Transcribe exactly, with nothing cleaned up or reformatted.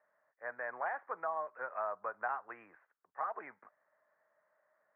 And then last but not uh, but not least, probably